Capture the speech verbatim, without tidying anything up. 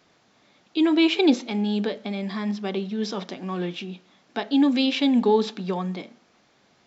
Innovation is enabled and enhanced by the use of technology but innovation goes beyond that